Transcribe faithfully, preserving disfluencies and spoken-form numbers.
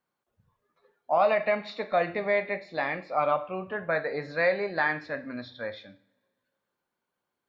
All attempts to cultivate its lands are uprooted by the Israeli Lands Administration.